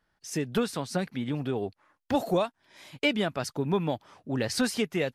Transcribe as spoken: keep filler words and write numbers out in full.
c'est deux cent cinq millions d'euros. Pourquoi ? Eh bien parce qu'au moment où la société a